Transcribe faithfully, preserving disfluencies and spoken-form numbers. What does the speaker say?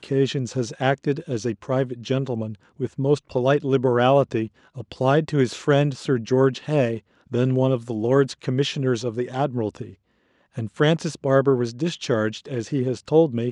occasions has acted as a private gentleman with most polite liberality, applied to his friend Sir George Hay, then one of the Lords Commissioners of the Admiralty, and Francis Barber was discharged, as he has told me,